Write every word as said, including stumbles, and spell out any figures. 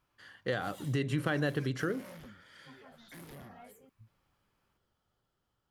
Yeah, did you find that to be true?